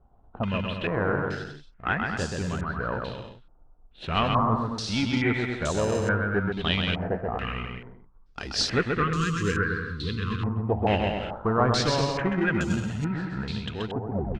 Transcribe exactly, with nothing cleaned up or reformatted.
come upstairs, I said to myself, some mischievous fellow has been playing a trick on me. I slipped into my dress and went into the hall, where I saw two women hastening toward the room.